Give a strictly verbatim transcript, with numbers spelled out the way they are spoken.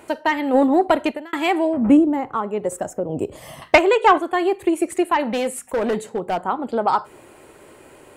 सकता है नोन हो, पर कितना है वो भी मैं आगे डिस्कस करूंगी। पहले क्या होता था, ये three sixty five days college होता था, मतलब आप